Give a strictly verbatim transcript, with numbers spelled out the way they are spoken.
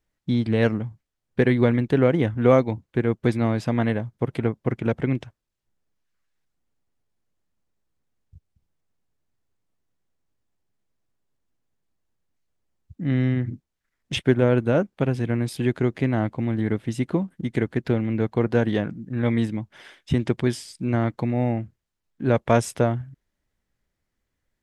y leerlo. Pero igualmente lo haría, lo hago, pero pues no de esa manera. ¿Por qué lo, por qué la pregunta? Mm, ish, pues la verdad, para ser honesto, yo creo que nada como el libro físico y creo que todo el mundo acordaría en lo mismo. Siento pues nada como la pasta.